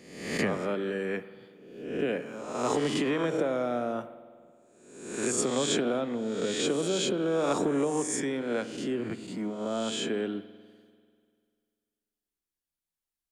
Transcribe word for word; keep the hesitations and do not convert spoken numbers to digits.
אבל אנחנו מכירים את הרצונות שלנו בהקשר הזה של אנחנו לא רוצים להכיר בקיומה של